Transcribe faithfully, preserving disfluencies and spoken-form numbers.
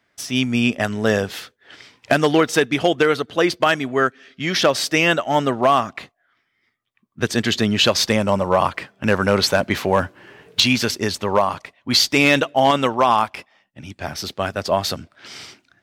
see me and live. And the Lord said, behold, there is a place by me where you shall stand on the rock. That's interesting. You shall stand on the rock. I never noticed that before. Jesus is the rock. We stand on the rock and he passes by. That's awesome.